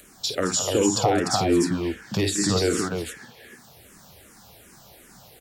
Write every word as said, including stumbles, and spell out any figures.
are so tied to this sort of